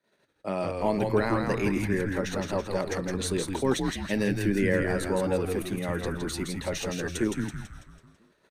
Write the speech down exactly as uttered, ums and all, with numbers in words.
Uh, on the on ground, the, ground, the eighty-three yard touchdown helped out tremendously, of course, and then through the air as well, another fifteen yards of receiving touchdown there too.